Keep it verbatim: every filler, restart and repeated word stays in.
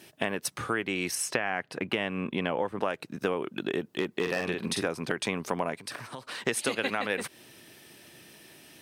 and it's pretty stacked. Again, you know, Orphan Black, though it, it, it ended in two thousand thirteen, from what I can tell, is still getting nominated.